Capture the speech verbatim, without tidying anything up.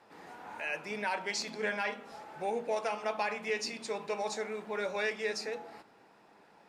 দিন আর বেশি দূরে নাই। বহু পথ আমরা পাড়ি দিয়েছি, চোদ্দ বছরের উপরে হয়ে গিয়েছে।